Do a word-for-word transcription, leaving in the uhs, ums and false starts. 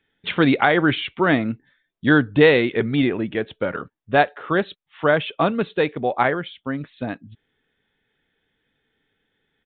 for the Irish Spring, your day immediately gets better. That crisp, fresh, unmistakable Irish Spring scent